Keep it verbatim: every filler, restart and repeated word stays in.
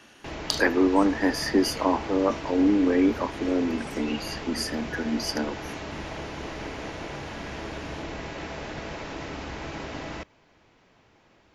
"Everyone has his or her own way of learning things," he said to himself.